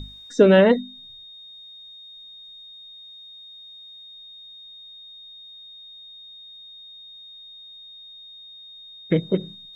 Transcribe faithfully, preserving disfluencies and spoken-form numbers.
Isso, né?